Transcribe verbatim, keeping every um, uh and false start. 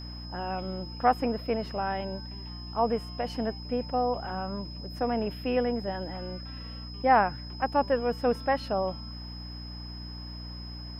um, crossing the finish line, all these passionate people um, with so many feelings, and, and yeah, I thought it was so special.